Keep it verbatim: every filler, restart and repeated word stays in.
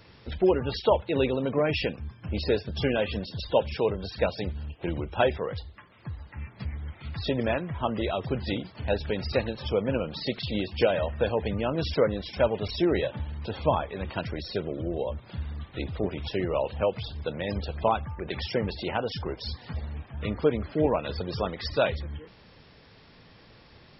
border to stop illegal immigration. He says the two nations stopped short of discussing who would pay for it. Sydney man Hamdi Al-Qudsi has been sentenced to a minimum six years jail for helping young Australians travel to Syria to fight in the country's civil war. The forty-two-year-old helped the men to fight with extremist jihadist groups, including forerunners of Islamic State.